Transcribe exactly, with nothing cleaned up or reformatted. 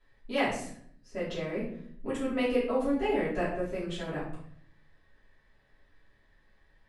Yes, said Jerry, which would make it over there that the thing showed up.